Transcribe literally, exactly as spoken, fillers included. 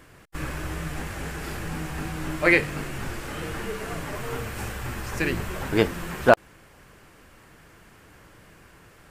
Oke. Sini. Oke.